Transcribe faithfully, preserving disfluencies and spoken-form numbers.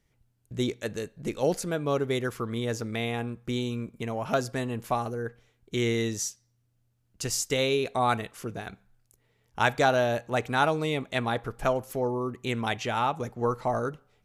The, the the ultimate motivator for me as a man, being, you know, a husband and father, is to stay on it for them. I've got to, like, not only am, am I propelled forward in my job, like work hard,